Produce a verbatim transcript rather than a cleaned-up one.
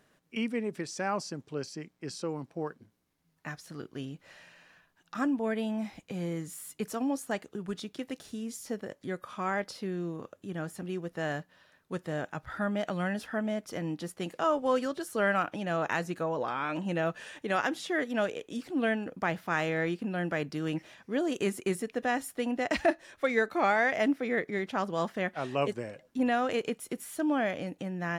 even if it sounds simplistic, is so important. Absolutely. Onboarding is, it's almost like, would you give the keys to the, your car to, you know, somebody with a, with a, a permit, a learner's permit, and just think, oh, well, you'll just learn, you know, as you go along, you know, you know, I'm sure, you know, you can learn by fire, you can learn by doing. Really, is, is it the best thing that for your car and for your, your child's welfare? I love it, that. You know, it, it's, it's similar in, in that